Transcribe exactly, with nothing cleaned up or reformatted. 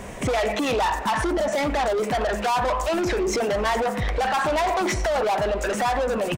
Se alquila, así presenta Revista Mercado en su edición de mayo la fascinante historia del empresario dominicano